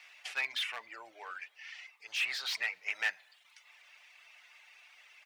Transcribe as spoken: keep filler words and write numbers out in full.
things from your word. In Jesus' name, amen.